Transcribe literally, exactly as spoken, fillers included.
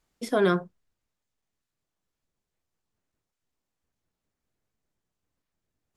¿Eso no?